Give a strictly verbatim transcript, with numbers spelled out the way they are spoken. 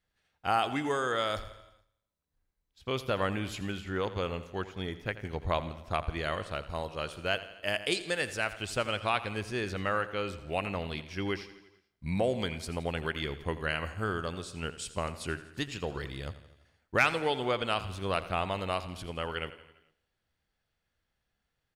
Uh, we were uh, supposed to have our news from Israel, but unfortunately a technical problem at the top of the hour, so I apologize for that. Uh, eight minutes after seven o'clock, and this is America's one and only Jewish Moments in the Morning radio program, heard on listener-sponsored digital radio. Around the world on the web at Nachum Segal dot com, on the Nachum Segal Network, and